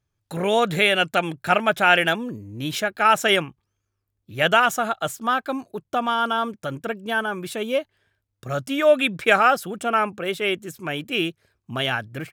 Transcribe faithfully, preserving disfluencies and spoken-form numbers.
क्रोधेन तं कर्मचारिणं निषकासयम्, यदा सः अस्माकम् उत्तमानां तन्त्रज्ञानां विषये प्रतियोगिभ्यः सूचनां प्रेषयति स्म इति मया दृष्टम्।